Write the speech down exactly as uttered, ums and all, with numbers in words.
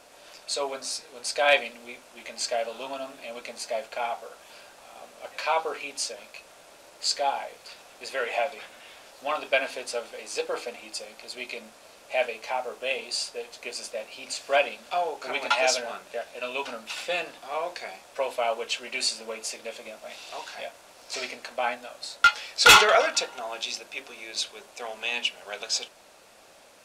So when, when skiving, we, we can skive aluminum and we can skive copper. Um, a copper heatsink skived is very heavy. One of the benefits of a zipper fin heatsink is we can have a copper base that gives us that heat spreading. Oh, kind of like this one. We can have an, an aluminum fin oh, okay. profile, which reduces the weight significantly. Okay. Yeah. So we can combine those. So there are other technologies that people use with thermal management, right? Like such